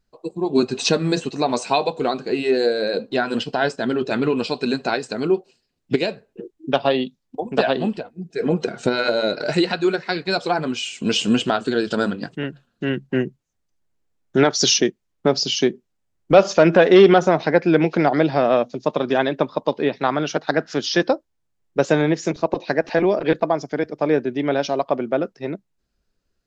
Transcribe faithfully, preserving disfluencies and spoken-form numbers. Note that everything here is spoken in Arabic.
تخرج وتتشمس وتطلع مع اصحابك، ولو عندك اي يعني نشاط عايز تعمله تعمله، النشاط اللي انت عايز تعمله بجد. ده حقيقي. ده ممتع حقيقي. ممتع ممتع ممتع. فاي حد يقول لك حاجه كده بصراحه انا مش مش مش مع الفكره دي تماما يعني. مم. مم. مم. نفس الشيء. نفس الشيء. بس فانت ايه مثلا الحاجات اللي ممكن نعملها في الفتره دي؟ يعني انت مخطط ايه؟ احنا عملنا شويه حاجات في الشتاء، بس انا نفسي نخطط حاجات حلوه غير طبعا سفريه ايطاليا دي, دي ملهاش علاقه بالبلد هنا.